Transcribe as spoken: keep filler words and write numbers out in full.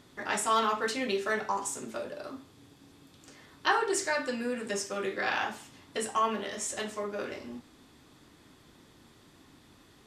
I saw an opportunity for an awesome photo. I would describe the mood of this photograph as ominous and foreboding.